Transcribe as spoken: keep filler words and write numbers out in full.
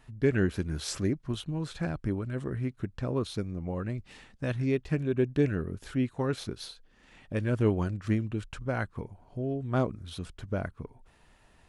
dinners in his sleep, was most happy whenever he could tell us in the morning that he attended a dinner of three courses. Another one dreamed of tobacco, whole mountains of tobacco.